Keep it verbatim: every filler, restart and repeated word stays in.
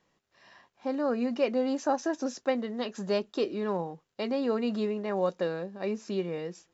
Hello, you get the resources to spend the next decade, you know, and then you only giving them water. Are you serious?